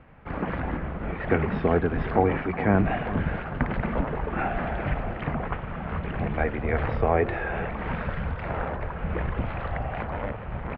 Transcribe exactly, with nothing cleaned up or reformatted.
Let's go inside of this buoy if we can. Or maybe the other side.